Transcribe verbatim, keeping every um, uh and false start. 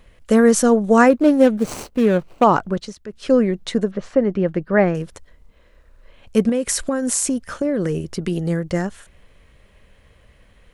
There is a widening of the sphere of thought which is peculiar to the vicinity of the grave. It makes one see clearly to be near death.